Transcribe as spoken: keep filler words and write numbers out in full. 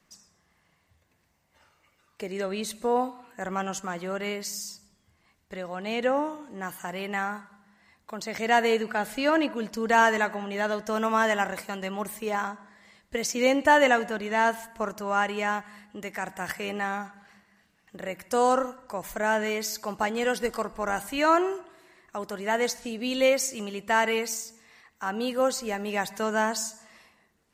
Querido obispo, hermanos mayores, pregonero, nazarena, consejera de Educación y Cultura de la Comunidad Autónoma de la Región de Murcia, presidenta de la Autoridad Portuaria de Cartagena, rector, cofrades, compañeros de corporación, autoridades civiles y militares, amigos y amigas todas,